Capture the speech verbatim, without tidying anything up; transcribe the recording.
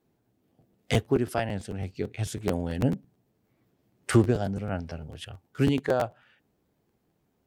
에퀴티 파이낸싱을 했을 경우에는 두 배가 늘어난다는 거죠. 그러니까